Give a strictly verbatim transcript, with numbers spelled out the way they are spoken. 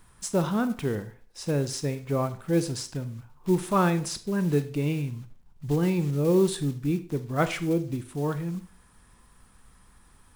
It's the hunter, says Saint John Chrysostom, who finds splendid game. Blame those who beat the brushwood before him?